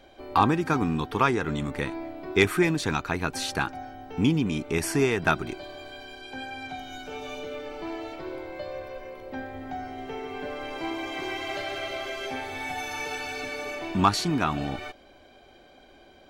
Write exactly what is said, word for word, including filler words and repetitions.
アメリカ軍のトライアルに向け エフエヌ 社が開発したミニミ エスエーダブリュー。 マシンガンを